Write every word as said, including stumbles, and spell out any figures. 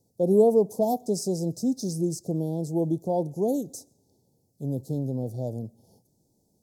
But whoever practices and teaches these commands will be called great in the kingdom of heaven.